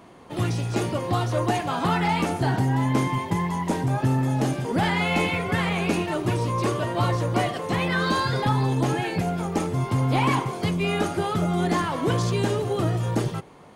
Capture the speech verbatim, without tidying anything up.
Wish that you could wash away my heartache, son. Rain, rain, I wish that you could wash away the pain all over me. Yeah, if you could, I wish you would.